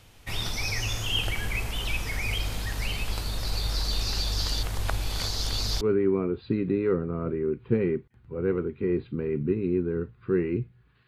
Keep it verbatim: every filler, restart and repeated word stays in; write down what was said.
Whether you want a C D or an audio tape, whatever the case may be, they're free.